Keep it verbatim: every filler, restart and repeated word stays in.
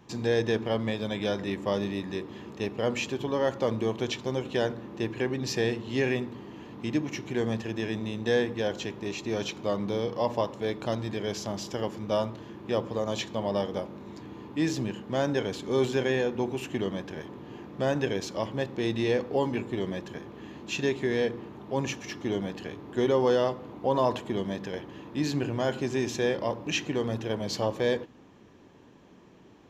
deprem meydana geldiği ifade edildi. Deprem şiddet olaraktan dört açıklanırken depremin ise yerin yedi buçuk kilometre derinliğinde gerçekleştiği açıklandı. AFAD ve Kandilli Restans tarafından yapılan açıklamalarda. İzmir, Menderes, Özdere'ye dokuz kilometre, Menderes, Ahmetbeyli'ye on bir kilometre, Çileköy'e on üç buçuk kilometre, Gölova'ya on altı kilometre, İzmir merkeze ise altmış kilometre mesafe